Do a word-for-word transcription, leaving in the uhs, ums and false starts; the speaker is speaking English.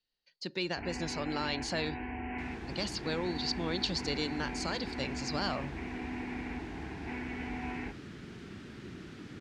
to be that business online. So I guess we're all just more interested in that side of things as well.